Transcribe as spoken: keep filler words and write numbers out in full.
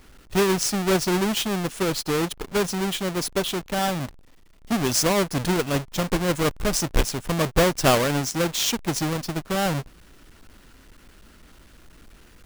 Here we see resolution in the first stage, but resolution of a special kind. He resolved to do it like jumping over a precipice or from a bell tower, and his legs shook as he went to the ground.